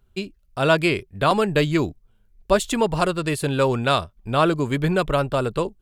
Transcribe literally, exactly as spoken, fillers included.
అలాగే డామన్ డయ్యు పశ్చిమ భారతదేశంలో ఉన్న నాలుగు విభిన్న ప్రాంతాలతో